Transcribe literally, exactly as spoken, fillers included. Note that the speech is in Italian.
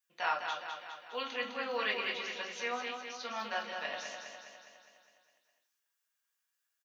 Taggio. Oltre due ore di registrazioni sono andate perse.